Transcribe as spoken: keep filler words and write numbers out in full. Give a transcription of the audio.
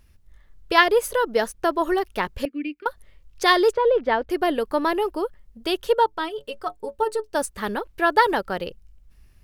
ପ୍ୟାରିସ୍‌ର ବ୍ୟସ୍ତବହୁଳ କ୍ୟାଫେଗୁଡ଼ିକ ଚାଲି ଚାଲି ଯାଉଥିବା ଲୋକମାନଙ୍କୁ ଦେଖିବା ପାଇଁ ଏକ ଉପଯୁକ୍ତ ସ୍ଥାନ ପ୍ରଦାନ କରେ।